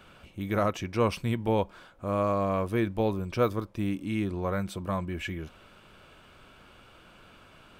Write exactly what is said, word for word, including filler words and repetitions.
igrači Josh Nebo, uh, Wade Baldwin četvrti i Lorenzo Brown bivši igrač.